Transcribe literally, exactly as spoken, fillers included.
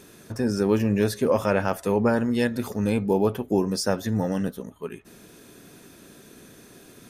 ازدواج اونجاست که آخر هفته ها برمیگردی خونه بابات و قرمه سبزی مامانتو میخوری.